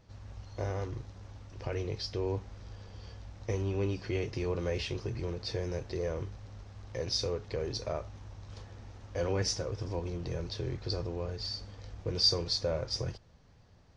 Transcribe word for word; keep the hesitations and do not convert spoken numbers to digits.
um, Putty next door, and you, when you create the automation clip, you want to turn that down, and so it goes up. And always start with the volume down too, because otherwise when the song starts, like